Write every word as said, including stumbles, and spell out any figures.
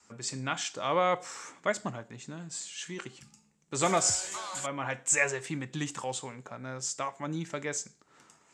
ein bisschen nascht, aber pff, weiß man halt nicht, ne? Ist schwierig. Besonders, weil man halt sehr, sehr viel mit Licht rausholen kann, ne? Das darf man nie vergessen.